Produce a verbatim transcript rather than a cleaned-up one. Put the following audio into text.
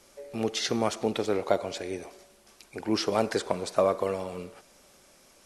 muchísimos más puntos de los que ha conseguido. Incluso antes, cuando estaba con